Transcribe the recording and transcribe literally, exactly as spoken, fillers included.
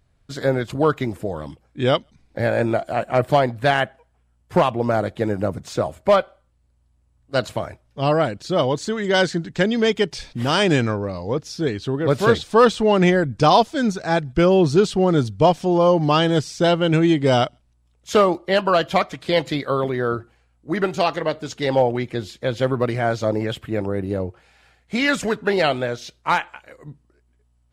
and it's working for him. Yep. And, and I, I find that problematic in and of itself. But that's fine. All right, so let's see what you guys can do. Can you make it nine in a row? Let's see. So we're going to first see. first one here, Dolphins at Bills. This one is Buffalo minus seven. Who you got? So, Amber, I talked to Canty earlier. We've been talking about this game all week, as as everybody has on E S P N Radio. He is with me on this. I